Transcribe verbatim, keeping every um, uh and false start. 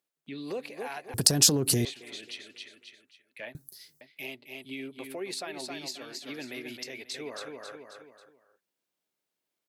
you look at a potential location for the Jew, okay? And, and you, before you sign a lease or even maybe take a tour,